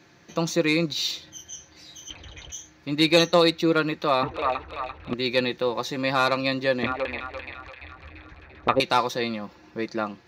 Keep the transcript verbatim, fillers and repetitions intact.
itong syringe. Hindi ganito itsura nito ah. Hindi ganito kasi may harang yan dyan eh. Pakita ko sa inyo. Wait lang.